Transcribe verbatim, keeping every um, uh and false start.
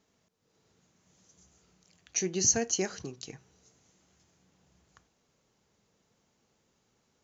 чудеса техники